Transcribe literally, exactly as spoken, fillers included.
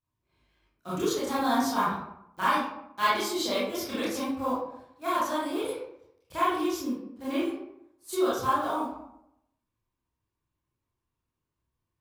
Og du skal tage noget ansvar. Nej, nej, det synes jeg ikke. Det skal du ikke tænke på. Jeg har taget det hele. Kærlig hilsen, Pernille, syvogtredive år.